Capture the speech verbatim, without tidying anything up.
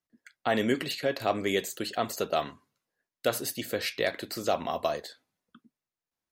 Eine Möglichkeit haben wir jetzt durch Amsterdam, das ist die verstärkte Zusammenarbeit.